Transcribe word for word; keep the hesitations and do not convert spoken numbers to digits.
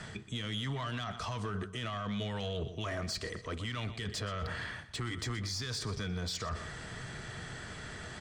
you know, you are not covered in our moral landscape. Like, you don't get to to to exist within this structure.